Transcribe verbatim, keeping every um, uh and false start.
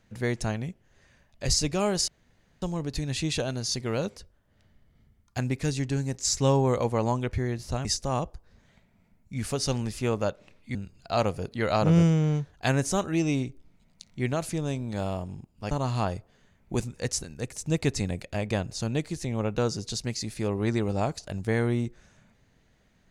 very tiny. A cigar is somewhere between a shisha and a cigarette. And because you're doing it slower over a longer period of time, you stop, you suddenly feel that you're out of it. You're out of mm. it. And it's not really, you're not feeling um, like not a high. With it's it's nicotine again. So nicotine, what it does is just makes you feel really relaxed and very